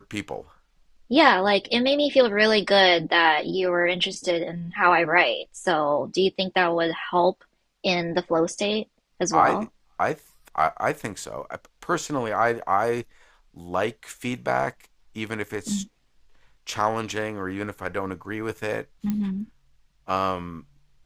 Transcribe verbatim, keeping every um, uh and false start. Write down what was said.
people. Yeah, like it made me feel really good that you were interested in how I write. So, do you think that would help in the flow state as I well? I th- I, I think so. I, personally, I I like feedback, even if it's challenging or even if I don't agree with it. Mm-hmm. Um,